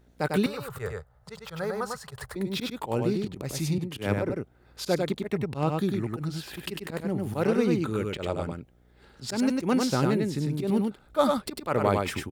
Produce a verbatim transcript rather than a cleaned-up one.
تکلیف تہِ چنئی کِتھ کٔنۍ چھِ کالج بسہِ ہٕنٛدۍ ڈرائیور سڑکہِ پٮ۪ٹھ باقٕے لوٗکن ہٕنٛز فکر کرنہٕ ورٲے گٲڑۍ چلاوان، زن نہٕ تمن سانین زندگین ہُنٛد کانٛہہ تہِ پرواے چھُ۔